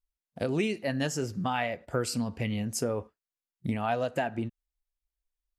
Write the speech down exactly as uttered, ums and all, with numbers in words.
At least, and this is my personal opinion, so, you know, I let that be